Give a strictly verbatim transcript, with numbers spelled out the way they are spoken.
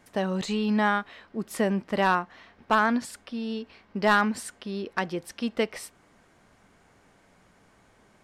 října u centra pánský, dámský a dětský text